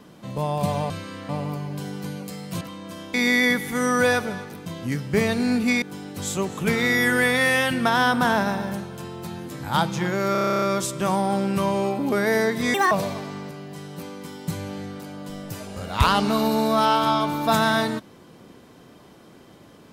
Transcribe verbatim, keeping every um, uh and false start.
bar. Here forever, you've been here so clear in my mind. I just don't know where you are, but I know I'll find you.